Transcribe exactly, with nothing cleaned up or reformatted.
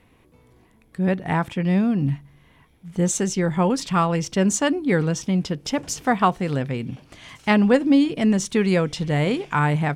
Good afternoon. This is your host, Holly Stinson. You're listening to Tips for Healthy Living. And with me in the studio today, I have